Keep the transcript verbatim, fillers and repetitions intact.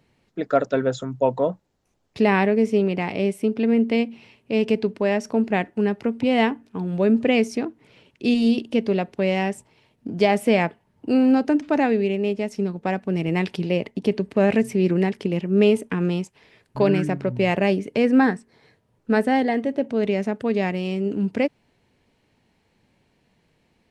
explicar tal vez un poco. Claro que sí, mira, es simplemente eh, que tú puedas comprar una propiedad a un buen precio y que tú la puedas, ya sea, mm, no tanto para vivir en ella, sino para poner en alquiler y que tú puedas recibir un alquiler mes a mes con esa Mm, propiedad raíz. Es más, más adelante te podrías apoyar en un préstamo